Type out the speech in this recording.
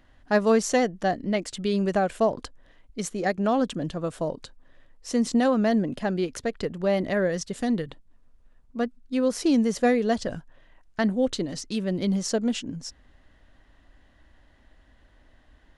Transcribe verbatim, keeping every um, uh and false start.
I have always said that next to being without fault is the acknowledgement of a fault, since no amendment can be expected where an error is defended. But you will see in this very letter an haughtiness even in his submissions.